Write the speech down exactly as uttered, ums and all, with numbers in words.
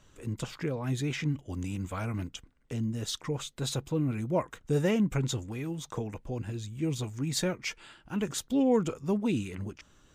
industrialisation on the environment. In this cross-disciplinary work, the then Prince of Wales called upon his years of research and explored the way in which